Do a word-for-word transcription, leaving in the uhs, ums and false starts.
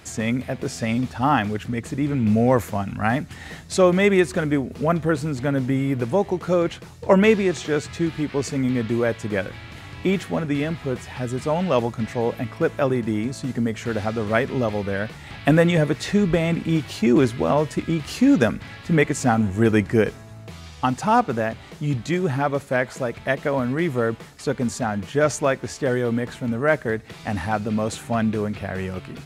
sing at the same time, which makes it even more fun, right? So maybe it's going to be one person's going to be the vocal coach, or maybe it's just two people singing a duet together. Each one of the inputs has its own level control and clip L E D, so you can make sure to have the right level there. And then you have a two-band E Q as well to E Q them to make it sound really good. On top of that, you do have effects like echo and reverb, so it can sound just like the stereo mix from the record and have the most fun doing karaoke.